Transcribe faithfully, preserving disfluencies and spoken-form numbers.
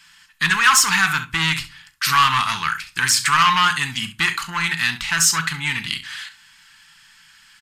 And then we also have a big drama alert. There's drama in the Bitcoin and Tesla community.